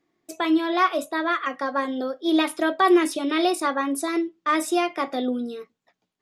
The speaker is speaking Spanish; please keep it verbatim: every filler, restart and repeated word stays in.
española estaba acabando y las tropas nacionales avanzan hacia Cataluña.